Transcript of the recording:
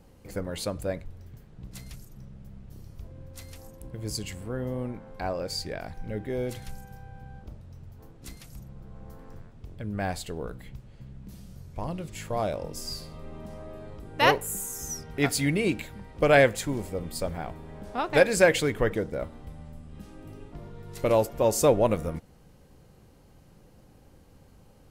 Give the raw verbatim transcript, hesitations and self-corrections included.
them or something. Visage of Rune, Alice, yeah, no good. And Masterwork. Bond of Trials. That's... Well, it's unique, but I have two of them somehow. Okay. That is actually quite good, though. But I'll, I'll sell one of them.